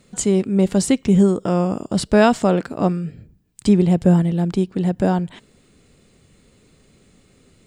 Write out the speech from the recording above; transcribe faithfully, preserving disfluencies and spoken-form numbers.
til med forsigtighed og, og spørge folk, om de vil have børn, eller om de ikke vil have børn.